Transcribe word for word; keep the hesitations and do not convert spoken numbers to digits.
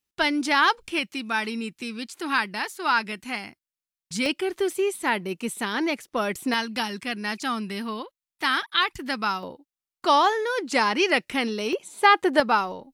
ਪੰਜਾਬ ਖੇਤੀਬਾੜੀ ਨੀਤੀ ਵਿੱਚ ਤੁਹਾਡਾ ਸਵਾਗਤ ਹੈ। ਜੇਕਰ ਤੁਸੀਂ ਸਾਡੇ ਕਿਸਾਨ ਐਕਸਪਰਟਸ ਨਾਲ ਗੱਲ ਕਰਨਾ ਚਾਹੁੰਦੇ ਹੋ ਤਾਂ ਅੱਠ ਦਬਾਓ। ਕਾਲ ਨੂੰ ਜਾਰੀ ਰੱਖਣ ਲਈ ਸੱਤ ਦਬਾਓ।